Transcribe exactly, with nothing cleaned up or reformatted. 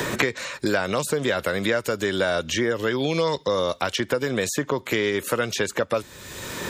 Che la nostra inviata, l'inviata della G R uno uh, a Città del Messico, che è Francesca Pal-